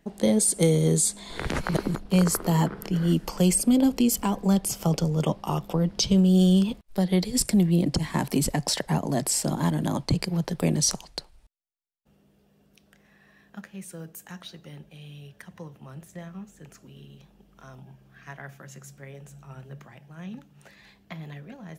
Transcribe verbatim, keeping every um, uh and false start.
This is is that the placement of these outlets felt a little awkward to me, but it is convenient to have these extra outlets, so I don't know, take it with a grain of salt. Okay, so it's actually been a couple of months now since we um, had our first experience on the Brightline, and I realized